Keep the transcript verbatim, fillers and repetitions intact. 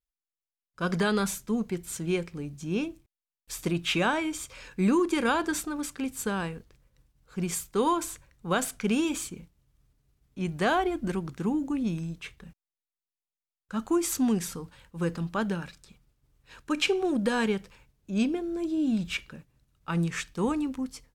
Когда наступит светлый день, встречаясь, люди радостно восклицают: «Христос воскресе!» и дарят друг другу яичко. Какой смысл в этом подарке? Почему дарят именно яичко, а не что-нибудь